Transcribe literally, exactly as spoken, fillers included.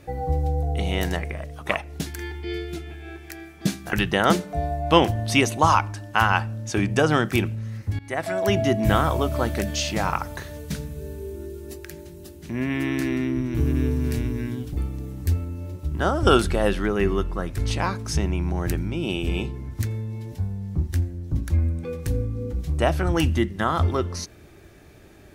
And that guy. Okay. Put it down. Boom. See, it's locked. Ah, so he doesn't repeat them. Definitely did not look like a jock. Mm, none of those guys really look like jocks anymore to me. Definitely did not look